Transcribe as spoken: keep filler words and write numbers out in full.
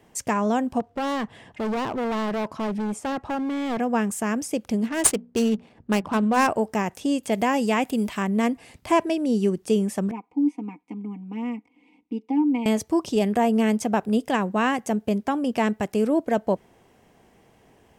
สกาลอนพบว่าระยะเวลารอคอยวีซ่าพ่อแม่ระหว่าง สามสิบถึงห้าสิบ ปีหมายความว่าโอกาสที่จะได้ย้ายถิ่นฐานนั้นแทบไม่มีอยู่จริงสำหรับผู้สมัครจำนวนมากปีเตอร์แมสผู้เขียนรายงานฉบับนี้กล่าวว่าจำเป็นต้องมีการปฏิรูประบบ